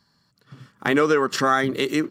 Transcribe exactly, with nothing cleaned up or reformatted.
I know they were trying. It, it,